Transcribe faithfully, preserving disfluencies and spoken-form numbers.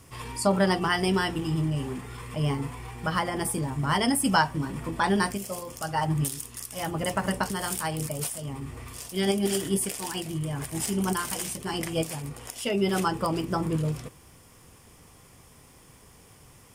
Sobrang nagmahal na yung mga bilihin ngayon. Ayan, bahala na sila. Bahala na si Batman kung paano natin to pag-aanuhin. Ayan, magrepak-repak na lang tayo guys. Ayan, yun na lang yung naiisip kong idea. Kung sino man nakakaisip ng idea dyan, share nyo naman, comment down below.